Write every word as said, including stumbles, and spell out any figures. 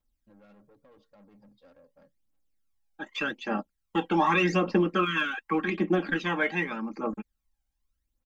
हजार रुपये का उसका भी खर्चा रहता है। अच्छा अच्छा। तो तुम्हारे हिसाब से मतलब टोटल कितना खर्चा बैठेगा मतलब?